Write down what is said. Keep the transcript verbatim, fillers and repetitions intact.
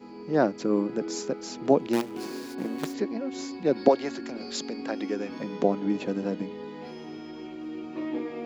yeah, so that's that's board games, and just, you know, just, yeah, board games to kind of spend time together and, and bond with each other, I think.